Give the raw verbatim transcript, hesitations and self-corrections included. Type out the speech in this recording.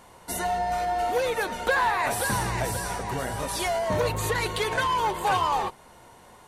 We the best! Hey, hey, yeah. We taking over!